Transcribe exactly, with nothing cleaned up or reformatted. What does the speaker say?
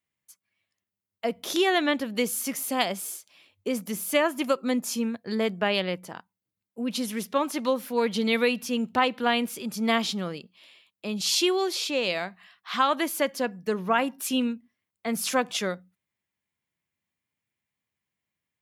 A key element of this success is the sales development team led by Aletta, which is responsible for generating pipelines internationally. And she will share how they set up the right team and structure.